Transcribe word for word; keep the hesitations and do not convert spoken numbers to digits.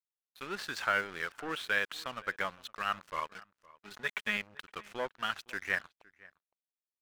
So this is how the aforesaid son of a gun's grandfather was nicknamed the Flogmaster General.